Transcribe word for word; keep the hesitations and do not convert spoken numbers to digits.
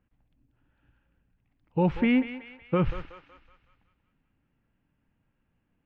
Ofi, öf.